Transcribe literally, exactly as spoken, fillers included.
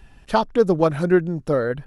Chapter the one hundred and third.